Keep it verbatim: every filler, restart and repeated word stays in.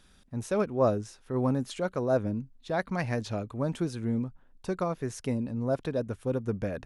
And so it was, for when it struck eleven, Jack my Hedgehog went to his room, took off his skin and left it at the foot of the bed.